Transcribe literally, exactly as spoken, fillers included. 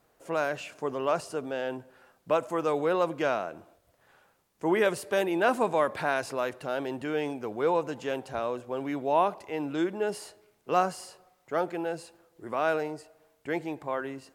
flesh for the lust of men, but for the will of God. For we have spent enough of our past lifetime in doing the will of the Gentiles when we walked in lewdness, lust, drunkenness, revilings, drinking parties,